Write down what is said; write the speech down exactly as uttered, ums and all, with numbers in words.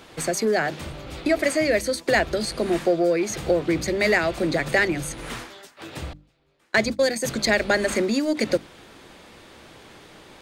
esa ciudad y ofrece diversos platos como po' boys o ribs en melao con Jack Daniels. Allí podrás escuchar bandas en vivo que tocan